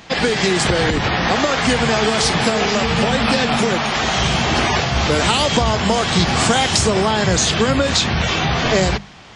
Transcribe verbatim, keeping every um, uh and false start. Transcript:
How big is Barry? I'm not giving that Russian title up quite that quick. But how about Markey cracks the line of scrimmage and